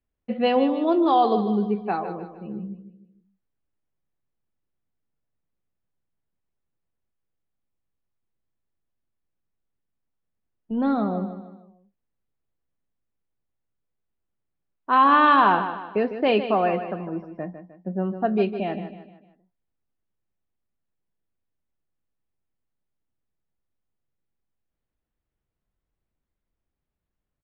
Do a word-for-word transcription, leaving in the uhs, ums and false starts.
Vê um monólogo musical, assim. Não. Ah, eu sei qual é essa música, mas eu não sabia quem era.